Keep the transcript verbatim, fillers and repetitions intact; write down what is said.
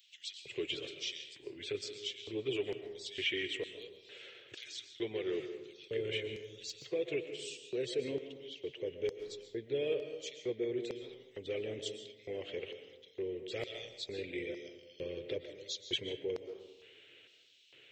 Scoici ვისაც მოდას რომ შეიცვა გომარეო თქვათ რომ ესე ნუ თქვათ ბები და ბევრი ძალიან მოახერხა რომ ძალიან ძნელია და ის მოყვა